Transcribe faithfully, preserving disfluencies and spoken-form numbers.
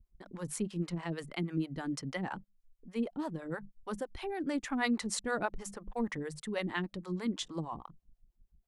was seeking to have his enemy done to death. The other was apparently trying to stir up his supporters to an act of lynch law.